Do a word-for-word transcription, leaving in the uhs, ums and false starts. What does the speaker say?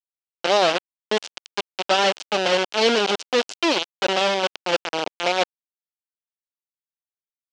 Yeah, he provides for maintaining his prestige among the